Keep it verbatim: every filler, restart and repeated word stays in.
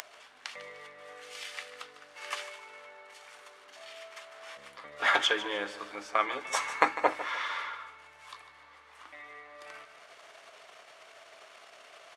Raczej nie jest to ten samiec.